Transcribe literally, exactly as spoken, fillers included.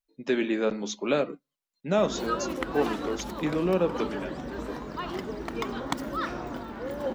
debilidad muscular, náuseas, vómitos y dolor abdominal.